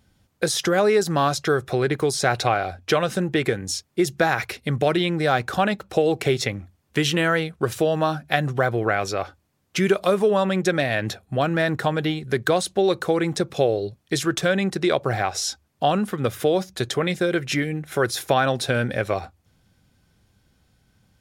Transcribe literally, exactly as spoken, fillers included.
Australia's master of political satire, Jonathan Biggins, is back embodying the iconic Paul Keating, visionary, reformer and rabble-rouser. Due to overwhelming demand, one-man comedy The Gospel According to Paul is returning to the Opera House, on from the fourth to twenty-third of June for its final term ever.